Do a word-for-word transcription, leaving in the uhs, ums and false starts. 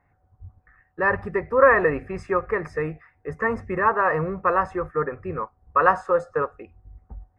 La arquitectura del edificio Kelsey está inspirada en un palacio florentino, Palazzo Strozzi.